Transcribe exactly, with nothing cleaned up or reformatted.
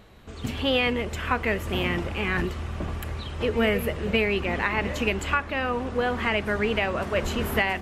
Pan taco stand, and it was very good. I had a chicken taco. Will had a burrito, of which he said